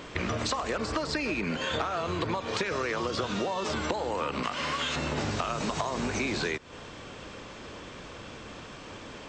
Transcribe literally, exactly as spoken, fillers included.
Science the scene, and materialism was born. An uneasy